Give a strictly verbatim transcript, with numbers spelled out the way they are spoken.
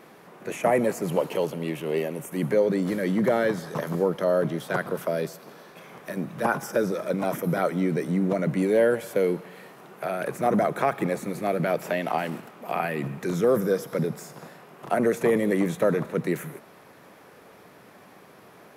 The shyness is what kills them usually, and it's the ability, you know, you guys have worked hard, you've sacrificed, and that says enough about you that you want to be there. So uh, it's not about cockiness, and it's not about saying, I'm, I deserve this, but it's understanding that you've started to put the